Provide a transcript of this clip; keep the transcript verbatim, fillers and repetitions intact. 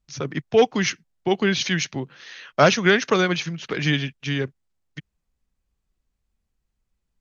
sabe? E poucos, poucos desses filmes, tipo, eu acho que o grande problema de filme de, super- de, de, de